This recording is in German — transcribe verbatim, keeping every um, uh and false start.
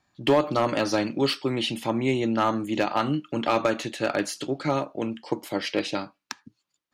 Dort nahm er seinen ursprünglichen Familiennamen wieder an und arbeitete als Drucker und Kupferstecher.